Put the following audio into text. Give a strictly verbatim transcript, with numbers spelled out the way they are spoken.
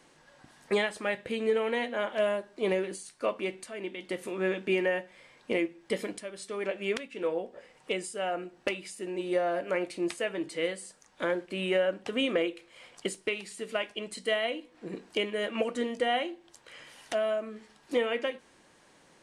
yeah, that's my opinion on it. Uh, you know, it's got to be a tiny bit different with it being a, you know, different type of story. Like the original is um, based in the uh, nineteen seventies, and the um, the remake is based of like in today, in the modern day. Um, you know, I'd like.